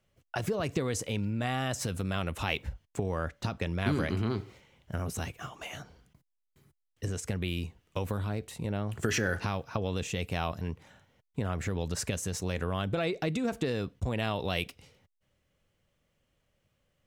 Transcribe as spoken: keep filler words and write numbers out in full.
I feel like there was a massive amount of hype for Top Gun Maverick. Mm-hmm. And I was like, oh man, is this going to be overhyped? You know, for sure. How, how will this shake out? And, you know, I'm sure we'll discuss this later on, but I, I do have to point out, like,